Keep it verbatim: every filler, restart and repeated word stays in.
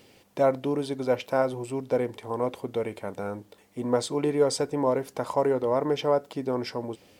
در دو روز گذشته از حضور در امتحانات خودداری کردند. این مسئول ریاست معارف تخار یادآور می شود که دانش آموز